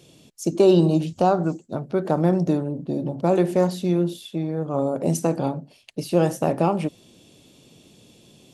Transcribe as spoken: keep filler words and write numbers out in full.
c'était inévitable un peu quand même de, de ne pas le faire sur, sur euh, Instagram. Et sur Instagram, je